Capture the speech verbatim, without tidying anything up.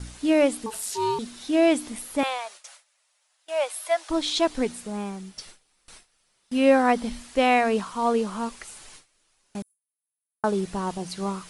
Here is the sea, here is the sand, here is simple shepherd's land. Here are the fairy hollyhocks and Ali Baba's rock.